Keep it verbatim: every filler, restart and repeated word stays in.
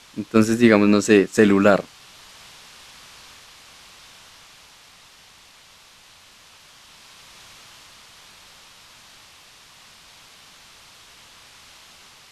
Entonces, digamos, no sé, celular.